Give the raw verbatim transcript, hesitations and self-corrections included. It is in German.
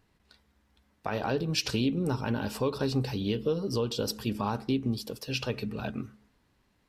Bei all dem Streben nach einer erfolgreichen Karriere sollte das Privatleben nicht auf der Strecke bleiben.